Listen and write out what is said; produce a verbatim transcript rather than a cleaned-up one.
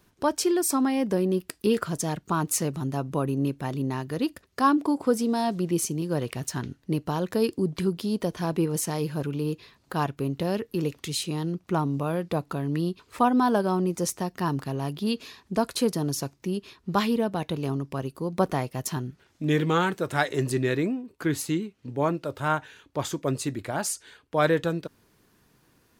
पछिल्लो समय दैनिक एक हजार पाँच सय भन्दा बढी नेपाली नागरिक कामको खोजीमा विदेशिनी गरेका छन्। नेपालकै उद्योगी तथा व्यवसायीहरूले कार्पेन्टर, इलेक्ट्रिसियन, प्लम्बर, डकर्मी, फर्मा लगाउने जस्ता कामका लागि दक्ष जनशक्ति बाहिरबाट ल्याउनु परेको बताएका छन्। निर्माण तथा इन्जिनियरिङ, कृषि, वन तथा पशुपन्छी विकास, पर्यटन